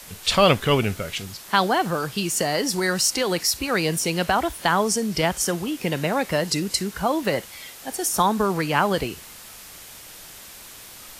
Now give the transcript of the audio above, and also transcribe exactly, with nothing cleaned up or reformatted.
a ton of COVID infections. However, he says we're still experiencing about a thousand deaths a week in America due to COVID. That's a somber reality.